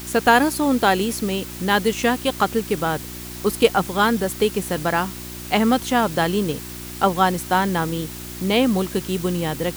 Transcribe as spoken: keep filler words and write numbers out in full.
सतारह सौ उनतालीस में नादिर शाह के कत्ल के बाद उसके अफ़गान दस्ते के सरबराह अहमद शाह अब्दाली ने अफ़गानिस्तान नामी नए मुल्क की बुनियाद रखी।